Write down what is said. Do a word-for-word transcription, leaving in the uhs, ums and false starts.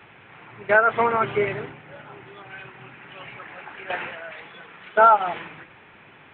ग्यारह सौ नौ के